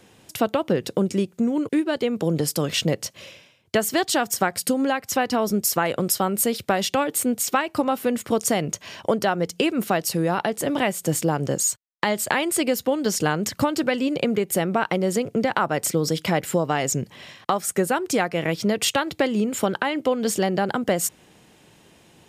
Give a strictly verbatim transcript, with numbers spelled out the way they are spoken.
verdoppelt und liegt nun über dem Bundesdurchschnitt. Das Wirtschaftswachstum lag zweitausendzweiundzwanzig bei stolzen zwei Komma fünf Prozent und damit ebenfalls höher als im Rest des Landes. Als einziges Bundesland konnte Berlin im Dezember eine sinkende Arbeitslosigkeit vorweisen. Aufs Gesamtjahr gerechnet stand Berlin von allen Bundesländern am besten.